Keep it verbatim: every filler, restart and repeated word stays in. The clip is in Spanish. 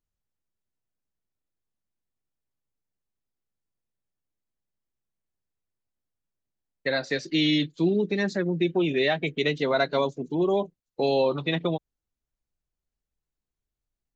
Gracias. ¿Y tú tienes algún tipo de idea que quieres llevar a cabo a futuro o no tienes como...